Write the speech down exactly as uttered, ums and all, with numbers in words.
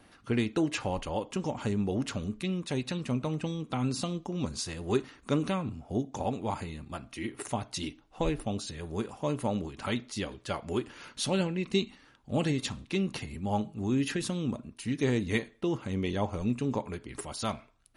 佢哋都錯咗，中國係冇從經濟增長當中誕生公民社會，更加唔好講話係民主、法治、開放社會、開放媒體、自由集會。所有呢啲我哋曾經期望會催生民主嘅嘢，都係未有響中國裏邊發生。